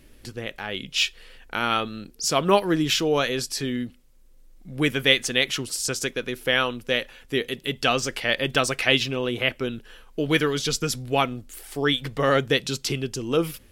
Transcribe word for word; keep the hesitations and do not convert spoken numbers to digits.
to that age. Um, so I'm not really sure as to whether that's an actual statistic that they've found that there, it, it does it does occasionally happen, or whether it was just this one freak bird that just tended to live